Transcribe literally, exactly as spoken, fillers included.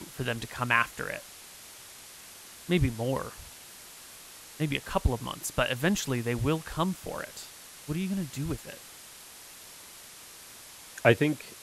for them to come after it. Maybe more. Maybe a couple of months, but eventually they will come for it. What are you going to do with it? I think